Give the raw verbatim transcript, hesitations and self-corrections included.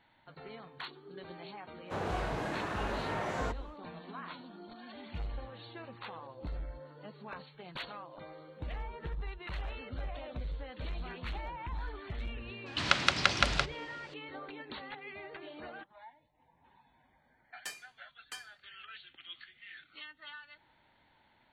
of them living a happily ever after, built on a lie, so it should have fallen. That's why I stand tall. Baby, baby, baby, look at him and said, "Did you tell me? Did I get on your nerves?" Right?